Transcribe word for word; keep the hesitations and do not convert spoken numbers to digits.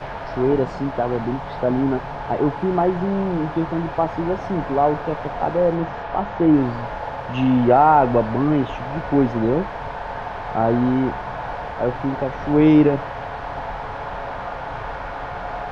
cachoeira, assim, que a água é bem cristalina. Eu fui mais em, em questão de passeios assim, que lá o que é focado é nesses passeios de água, banho, esse tipo de coisa, entendeu? Aí, aí eu fui em cachoeira.